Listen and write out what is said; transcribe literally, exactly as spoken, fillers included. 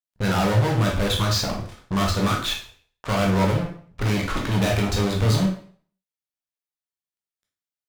Then I will hold my post myself, Master Much, cried Robin, putting it quickly back into his bosom.